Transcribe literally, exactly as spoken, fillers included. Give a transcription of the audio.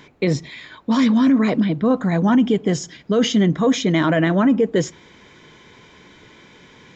is, well, I want to write my book, or I want to get this lotion and potion out, and I want to get this